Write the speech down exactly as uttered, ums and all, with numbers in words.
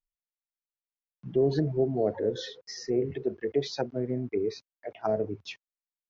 Those in home waters sailed to the British submarine base at Harwich.